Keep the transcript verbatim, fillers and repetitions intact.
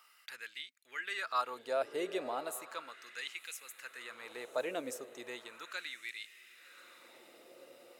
ಪಾಠದಲ್ಲಿ ಒಳ್ಳೆಯ ಆರೋಗ್ಯ ಹೇಗೆ ಮಾನಸಿಕ ಮತ್ತು ದೈಹಿಕ ಸ್ವಸ್ಥತೆಯ ಮೇಲೆ ಪರಿಣಮಿಸುತ್ತಿದೆ ಎಂದು ಕಲಿಯುವಿರಿ.